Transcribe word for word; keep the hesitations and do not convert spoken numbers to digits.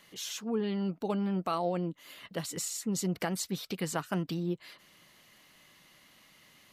Schulen, Brunnen bauen. Das ist, sind ganz wichtige Sachen, die